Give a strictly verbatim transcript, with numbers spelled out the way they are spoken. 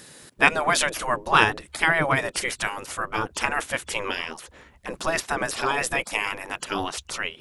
Then the wizards who are bled carry away the two stones for about ten or fifteen miles and place them as high as they can in the tallest tree.